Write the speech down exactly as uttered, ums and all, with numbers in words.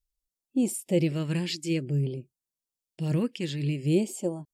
Истори во вражде были. Пороки жили весело,